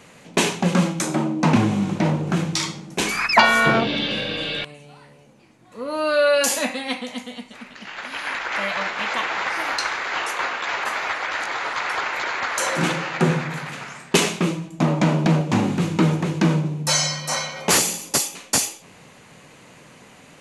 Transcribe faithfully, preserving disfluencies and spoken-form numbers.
Kayak orang Eka.